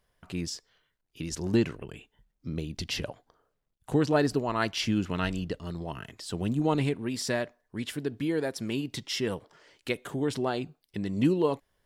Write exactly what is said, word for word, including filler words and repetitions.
It is literally made to chill. Coors Light is the one I choose when I need to unwind. So when you want to hit reset, reach for the beer that's made to chill. Get Coors Light in the new look